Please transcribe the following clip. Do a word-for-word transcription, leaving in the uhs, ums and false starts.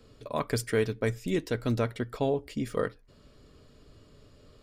Orchestrated by theatre conductor Carl Kiefert.